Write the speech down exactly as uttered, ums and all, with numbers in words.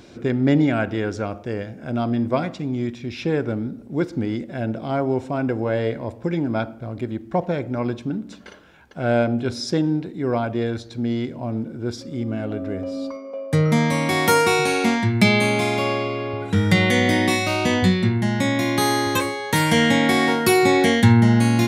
There are many ideas out there, and I'm inviting you to share them with me, and I will find a way of putting them up. I'll give you proper acknowledgement. Um, just send your ideas to me on this email address.